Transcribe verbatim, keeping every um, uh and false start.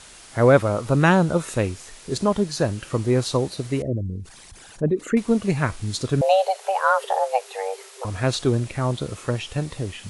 However, the man of faith is not exempt from the assaults of the enemy, and it frequently happens that immediately after a victory one has to encounter a fresh temptation.